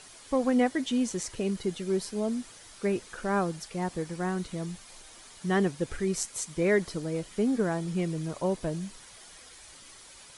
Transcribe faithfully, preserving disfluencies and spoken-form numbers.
For whenever Jesus came to Jerusalem, great crowds gathered around him. None of the priests dared to lay a finger on him in the open.